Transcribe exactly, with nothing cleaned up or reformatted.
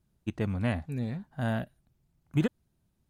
때문에 네. 에, 미래